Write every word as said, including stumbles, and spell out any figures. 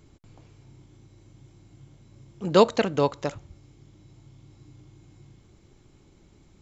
доктор доктор